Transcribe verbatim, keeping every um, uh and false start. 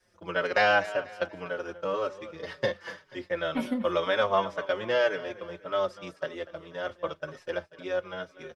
acumular grasa, empecé a acumular de todo, así que dije, no, no, por lo menos vamos a caminar. El médico me dijo, no, sí, salí a caminar, fortalecé las piernas y